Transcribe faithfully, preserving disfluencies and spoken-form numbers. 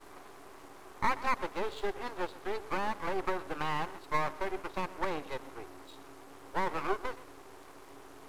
On top of this, should industry grant labor's demands for a thirty percent wage increase? Walter Luther?